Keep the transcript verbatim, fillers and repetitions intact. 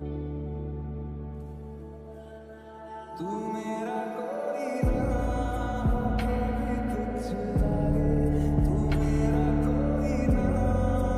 तू मेरा कोई ना कुछ लागे, तू मेरा कोई ना।